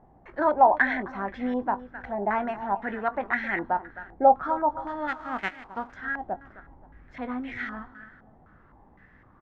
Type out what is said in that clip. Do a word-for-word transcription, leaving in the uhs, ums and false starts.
เรา เรา อาหารเช้าที่นี่แบบทานได้ไหมคะ? พอดีว่าเป็นอาหารแบบ โลคัล โลคัล อะค่ะ แบบรสชาติแบบใช้ได้ไหมคะ?